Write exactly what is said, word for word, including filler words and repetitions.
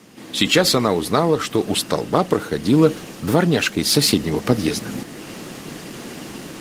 Сейчас она узнала, что у столба проходила дворняжка из соседнего подъезда.